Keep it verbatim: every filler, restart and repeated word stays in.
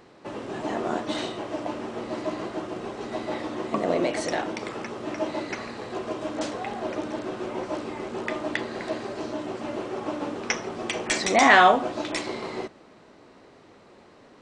That much. And then we mix it up. So now